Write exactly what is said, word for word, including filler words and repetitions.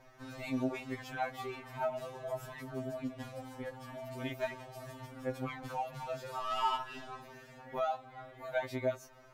Being a weaker should actually have a little more flavor going in here. What do you think? That's what we're calling pleasure. Well, we've actually got